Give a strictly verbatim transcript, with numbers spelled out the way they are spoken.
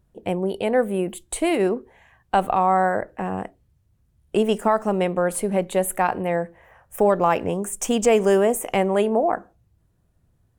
And we interviewed two of our uh, E V Car Club members who had just gotten their Ford Lightnings, T J Lewis and Lee Moore.